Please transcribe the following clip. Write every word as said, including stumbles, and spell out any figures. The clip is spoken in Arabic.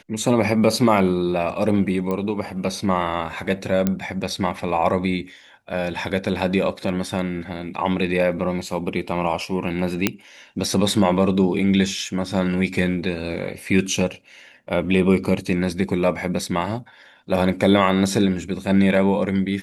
بص انا بحب اسمع الار ام بي برضه، بحب اسمع حاجات راب، بحب اسمع في العربي آه، الحاجات الهاديه اكتر، مثلا عمرو دياب، رامي صبري، تامر عاشور، الناس دي. بس بسمع برضه انجلش، مثلا ويكند، فيوتشر، بلاي بوي كارتي، الناس دي كلها بحب اسمعها. لو هنتكلم عن الناس اللي مش بتغني راب وار ام بي،